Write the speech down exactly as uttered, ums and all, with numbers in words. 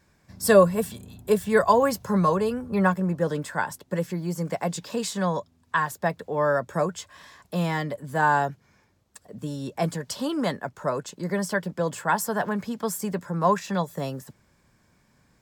So if if you're always promoting, you're not going to be building trust. But if you're using the educational aspect or approach and the the entertainment approach, you're going to start to build trust so that when people see the promotional things,